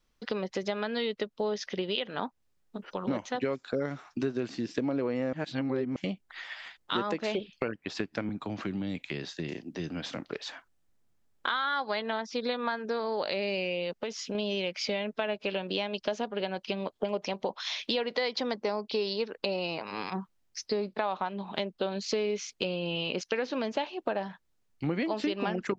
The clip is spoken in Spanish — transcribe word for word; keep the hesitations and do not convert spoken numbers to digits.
que me estés llamando, yo te puedo escribir, ¿no? Por No, WhatsApp. yo acá desde el sistema le voy a dejar un mensaje de Ah, texto ok. para que usted también confirme de que es de, de nuestra empresa. Ah, bueno, así le mando eh, pues mi dirección para que lo envíe a mi casa porque no tengo, tengo tiempo. Y ahorita de hecho me tengo que ir, eh, estoy trabajando, entonces eh, espero su mensaje para Muy bien, sí, con confirmar. mucho